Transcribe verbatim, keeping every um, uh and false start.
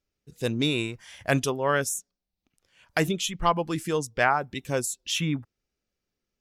than me. And Dolores, I think she probably feels bad because she